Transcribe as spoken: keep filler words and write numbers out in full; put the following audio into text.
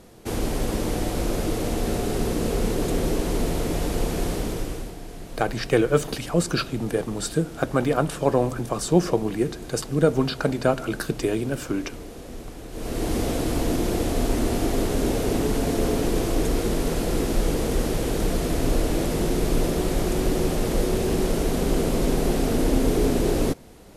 Da die Stelle öffentlich ausgeschrieben werden musste, hat man die Anforderungen einfach so formuliert, dass nur der Wunschkandidat alle Kriterien erfüllte.